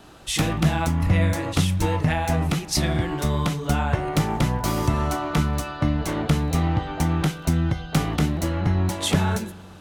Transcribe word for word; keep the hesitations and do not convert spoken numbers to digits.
should not perish but have eternal life. John